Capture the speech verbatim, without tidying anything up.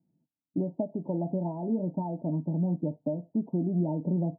Gli effetti collaterali ricalcano per molti aspetti quelli di altri vaccini.